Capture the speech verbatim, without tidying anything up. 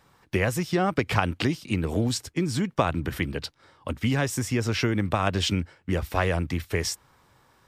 der sich ja bekanntlich in Rust in Südbaden befindet. Und wie heißt es hier so schön im Badischen? Wir feiern die Fest.